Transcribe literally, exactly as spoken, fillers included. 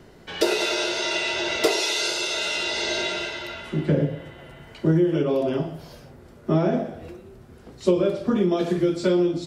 Okay, we're hearing it all now. All right? So that's pretty much a good sounding